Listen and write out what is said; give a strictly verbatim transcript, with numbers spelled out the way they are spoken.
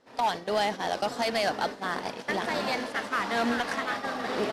ก่อนด้วยค่ะแล้วก็ค่อยไปแบบอัพพลายตั้งใจเรียนสาขาเดิมคณะเดิม